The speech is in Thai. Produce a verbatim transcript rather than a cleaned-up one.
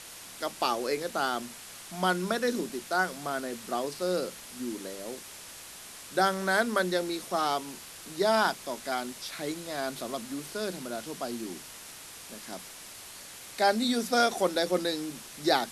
กระเป๋าเองก็ตามมันไม่ได้ถูกติดตั้งมาในเบราว์เซอร์อยู่แล้วดังนั้นมันยังมีความยากต่อการใช้งานสำหรับยูเซอร์ธรรมดาทั่วไปอยู่นะครับการที่ยูเซอร์คนใดคนหนึ่งอยาก